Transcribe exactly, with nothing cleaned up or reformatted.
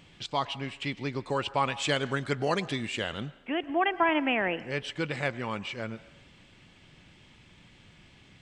Fox News Chief Legal Correspondent Shannon Bream. Good morning to you, Shannon. Good morning, Brian and Mary. It's good to have you on, Shannon.